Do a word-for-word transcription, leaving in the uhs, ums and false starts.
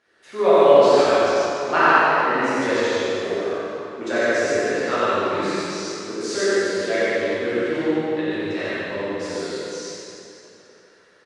Throughout all those comments, lack had many suggestions before, which I considered as not only useless, but certain to subject me to ridicule and contempt among his associates.